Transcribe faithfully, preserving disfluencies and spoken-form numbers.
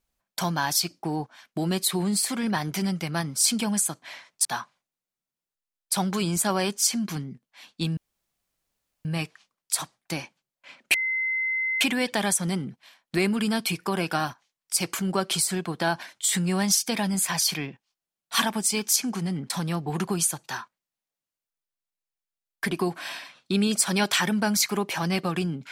더 맛있고 몸에 좋은 술을 만드는 데만 신경을 썼다. 정부 인사와의 친분, 인맥, 접대, 필요에 따라서는 뇌물이나 뒷거래가 제품과 기술보다 중요한 시대라는 사실을 할아버지의 친구는 전혀 모르고 있었다. 그리고 이미 전혀 다른 방식으로 변해버린